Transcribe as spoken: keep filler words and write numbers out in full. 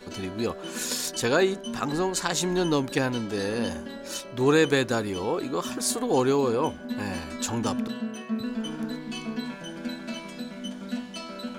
드리고요. 제가 이 방송 사십 년 넘게 하는데 노래 배달이요, 이거 할수록 어려워요. 네, 정답도